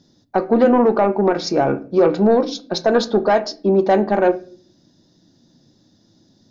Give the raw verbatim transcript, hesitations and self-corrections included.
Acullen un local comercial i els murs estan estucats imitant carreus.